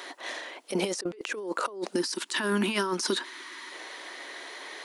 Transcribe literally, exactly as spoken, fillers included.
In his habitual coldness of tone, he answered,